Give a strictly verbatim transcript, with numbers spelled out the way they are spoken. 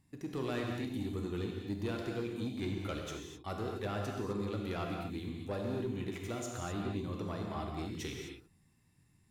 ആയിരത്തി തൊള്ളായിരത്തി ഇരുപതുകളിൽ വിദ്യാർത്ഥികൾ ഈ ഗെയിം കളിച്ചു. അത് രാജ്യത്തുടനീളം വ്യാപിക്കുകയും വലിയൊരു മിഡിൽ ക്ലാസ് കായിക വിനോദമായി മാറുകയും ചെയ്തു.